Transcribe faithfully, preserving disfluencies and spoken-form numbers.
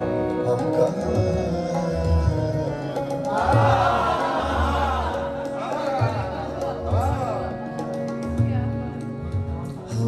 हम कहाँ